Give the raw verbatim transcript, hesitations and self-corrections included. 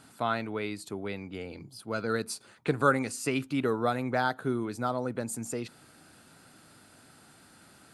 find ways to win games, whether it's converting a safety to a running back who has not only been sensational